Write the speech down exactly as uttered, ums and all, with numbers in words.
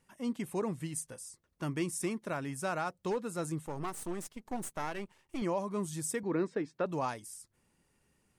em que foram vistas. Também centralizará todas as informações que constarem em órgãos de segurança estaduais.